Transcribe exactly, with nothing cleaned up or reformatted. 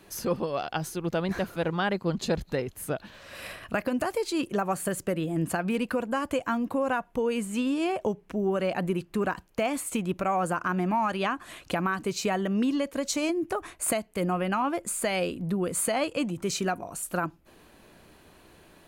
Posso assolutamente affermare con certezza. Raccontateci la vostra esperienza. Vi ricordate ancora poesie oppure addirittura testi di prosa a memoria? Chiamateci al mille trecento sette nove nove sei due sei e diteci la vostra.